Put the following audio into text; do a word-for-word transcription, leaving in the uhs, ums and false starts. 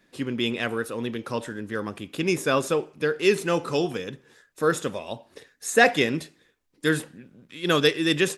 human being ever. It's only been cultured in Vera monkey kidney cells. So there is no COVID, first of all. Second, there's, you know, they, they just